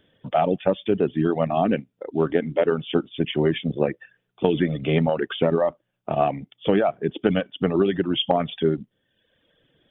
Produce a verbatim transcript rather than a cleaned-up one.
battle tested as the year went on, and we're getting better in certain situations like closing a game out, et cetera. Um, so yeah, it's been it's been a really good response to